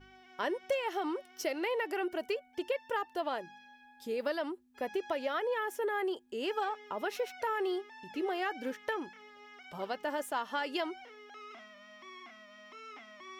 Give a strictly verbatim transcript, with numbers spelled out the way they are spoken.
अन्ते अहं चेन्नैनगरं प्रति टिकेट् प्राप्तवान्। केवलं कतिपयानि आसनानि एव अवशिष्टानि इति मया दृष्टम्। भवतः साहाय्यं